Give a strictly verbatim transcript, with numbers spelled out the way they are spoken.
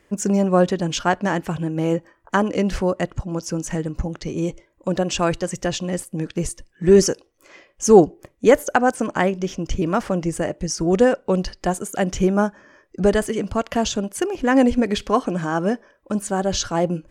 funktionieren wollte, dann schreibt mir einfach eine Mail an info at promotionsheldin punkt de und dann schaue ich, dass ich das schnellstmöglichst löse. So, jetzt aber zum eigentlichen Thema von dieser Episode und das ist ein Thema, über das ich im Podcast schon ziemlich lange nicht mehr gesprochen habe, und zwar das Schreiben